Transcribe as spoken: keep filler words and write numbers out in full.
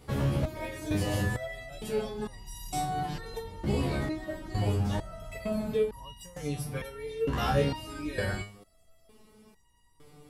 Culture is very live here.